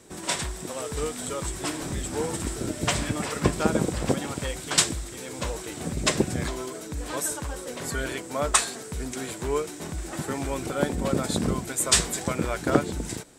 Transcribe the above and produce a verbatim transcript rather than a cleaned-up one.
Olá a todos, Jorge de Lisboa. Ainda não experimentaram, venham até aqui e dêem-me um voltinho. Posso? Sou Henrique Matos, vim de Lisboa. Foi um bom treino, o ano acho que eu pensava participar no Dakar.